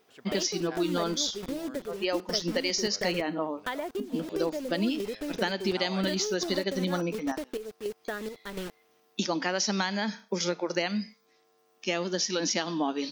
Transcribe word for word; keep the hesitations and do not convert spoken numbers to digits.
que si no avui no, ens, no dieu que us interessa és que ja no, no podeu venir, per tant activarem una llista d'espera que tenim una mica llarga. I com cada setmana us recordem que heu de silenciar el mòbil.